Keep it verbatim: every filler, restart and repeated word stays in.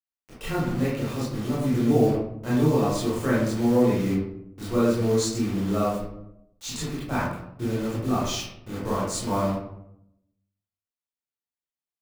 Can make your husband love you the more, and all us, your friends, more honour you, as well as more esteem and love. She took it back with another blush and a bright smile.